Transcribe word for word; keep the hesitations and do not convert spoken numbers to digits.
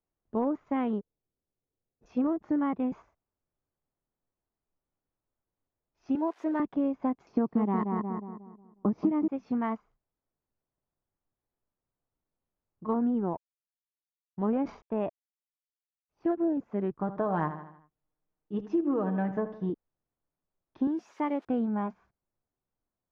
防災。下妻です。下妻警察署からお知らせします。ゴミを燃やして処分することは一部を除き禁止されています。